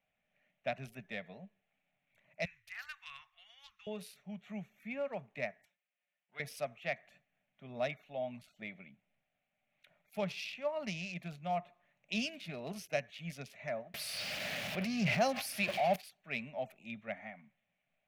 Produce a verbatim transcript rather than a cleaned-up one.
That is the devil. And deliver all those who through fear of death were subject to lifelong slavery. For surely it is not angels that Jesus helps, but he helps the offspring of Abraham.